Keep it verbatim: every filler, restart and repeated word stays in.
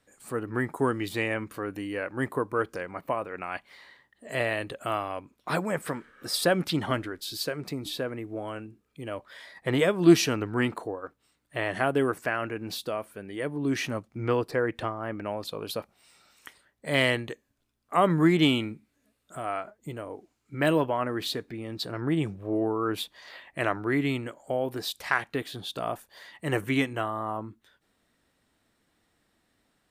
for the Marine Corps Museum for the uh, Marine Corps birthday, my father and I. And um, I went from the seventeen hundreds to seventeen seventy-one, you know, and the evolution of the Marine Corps and how they were founded and stuff, and the evolution of military time and all this other stuff. And I'm reading, uh, you know, Medal of Honor recipients, and I'm reading wars, and I'm reading all this tactics and stuff, and a Vietnam.